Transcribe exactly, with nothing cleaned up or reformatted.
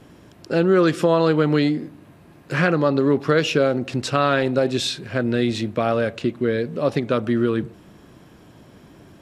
And really, finally, when we had them under real pressure and contained, they just had an easy bailout kick where I think they'd be really